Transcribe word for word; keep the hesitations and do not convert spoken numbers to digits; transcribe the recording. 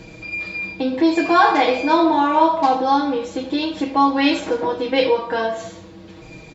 In principle there is no moral problem with seeking cheaper ways to motivate workers